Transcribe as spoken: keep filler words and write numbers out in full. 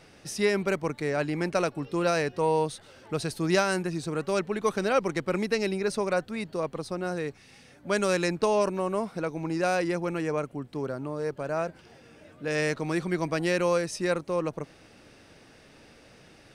Siempre, porque alimenta la cultura de todos los estudiantes y sobre todo el público general, porque permiten el ingreso gratuito a personas de, bueno, del entorno, ¿no?, de la comunidad, y es bueno llevar cultura, no debe parar. Le, como dijo mi compañero, es cierto, los